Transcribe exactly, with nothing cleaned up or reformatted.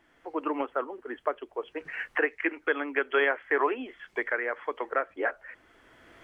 A făcut drumul ăsta lung prin spațiul cosmic, trecând pe lângă doi asteroizi pe care i-a fotografiat.